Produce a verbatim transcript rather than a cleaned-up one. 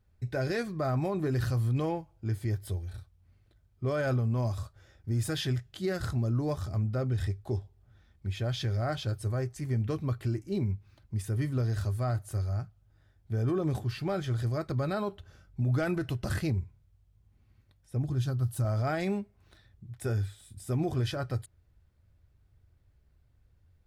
התערב בהמון ולכוונו לפי הצורך. לא היה לו נוח, ועיסה של כיח מלוח עמדה בחיקו, משעה שראה שהצבא הציב עמדות מקלעים מסביב לרחבה הצרה, והלול המחושמל של חברת הבננות מוגן בתותחים. סמוך לשעת הצהריים, סמוך לשעת הצ...